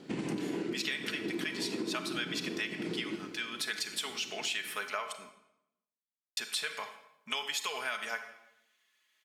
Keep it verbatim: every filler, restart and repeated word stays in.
Vi skal angribe det kritiske, samtidig med, at vi skal dække begivenheden. Det udtalte T V to's sportschef Frederik Lausen i september. Når vi står her, vi har